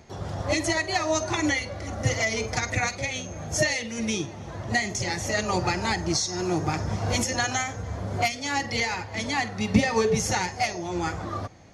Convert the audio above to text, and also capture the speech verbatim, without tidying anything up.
Enti ade a wo kana kakraken say nuni na ntiase no ba na addition no ba enti nana enya ade a enya bibia we bisa e wonwa